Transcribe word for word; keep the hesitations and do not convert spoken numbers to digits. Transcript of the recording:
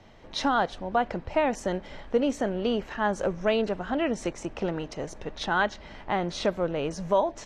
charge. Well, by comparison, the Nissan Leaf has a range of one hundred sixty kilometers per charge, and Chevrolet's Volt